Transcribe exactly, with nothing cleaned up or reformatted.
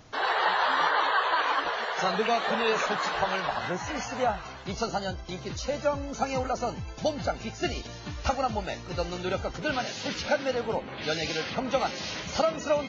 자, 누가 그녀의 솔직함을 막을 수 있으랴. 이천사 년 인기 최정상에 올라선 몸짱 빅스니. 타고난 몸에 끝없는 노력과 그들만의 솔직한 매력으로 연예계를 평정한 사랑스러운